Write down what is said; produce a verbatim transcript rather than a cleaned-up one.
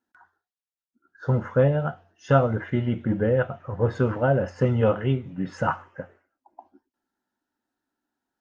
Son frère, Charles-Philippe Hubert, recevra la seigneurie du Sarthe.